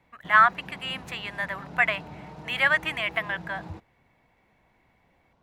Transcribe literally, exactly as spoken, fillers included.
ലാഭിക്കുകയും ചെയ്യുന്നത് ഉൾപ്പെടെ നിരവധി നേട്ടങ്ങൾക്ക്